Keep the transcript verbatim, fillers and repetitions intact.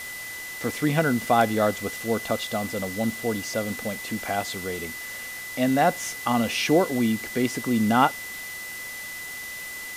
for three hundred five yards with four touchdowns and a one forty-seven point two passer rating. And that's on a short week, basically not